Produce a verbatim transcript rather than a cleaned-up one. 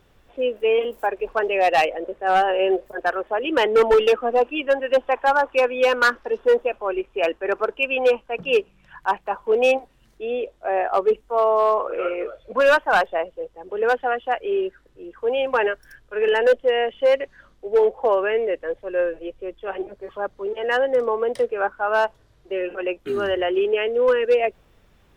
del Parque Juan de Garay, antes estaba en Santa Rosa Lima, no muy lejos de aquí, donde destacaba que había más presencia policial. ¿Pero por qué vine hasta aquí? Hasta Junín y eh, Obispo... Eh, Boulevard Zavalla es esta, Boulevard Zavalla y, y Junín, bueno, porque en la noche de ayer hubo un joven de tan solo dieciocho años que fue apuñalado en el momento en que bajaba del colectivo de la línea nueve aquí